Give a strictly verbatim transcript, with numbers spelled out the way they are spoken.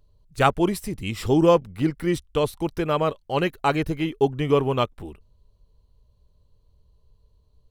যা পরিস্থিতি, Sourav Gilchrist toss করতে নামার অনেক আগে থেকেই অগ্নিগর্ভ নাগপুর